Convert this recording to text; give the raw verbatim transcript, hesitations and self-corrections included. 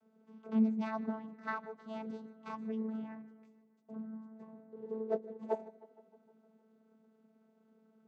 Spring is now growing cotton candy everywhere.